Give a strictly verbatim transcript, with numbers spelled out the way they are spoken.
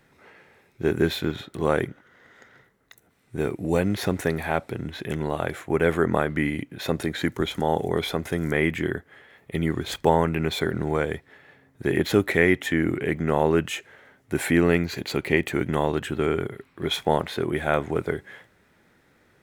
That this is like, that when something happens in life, whatever it might be, something super small or something major, and you respond in a certain way, that it's okay to acknowledge the feelings, it's okay to acknowledge the response that we have, whether